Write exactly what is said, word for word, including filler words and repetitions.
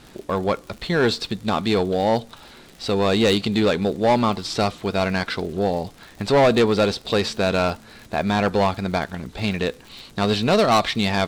or what appears to not be a wall. So uh, yeah, you can do like wall-mounted stuff without an actual wall. And so all I did was I just placed that uh, that matter block in the background and painted it. Now there's another option you have